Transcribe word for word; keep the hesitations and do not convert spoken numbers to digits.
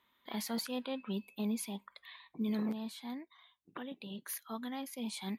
associated with any sect, denomination, politics, organization,